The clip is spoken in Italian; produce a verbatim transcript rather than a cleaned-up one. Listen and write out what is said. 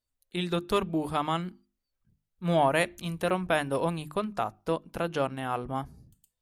Il dottor Buchanan muore interrompendo ogni contatto tra John e Alma.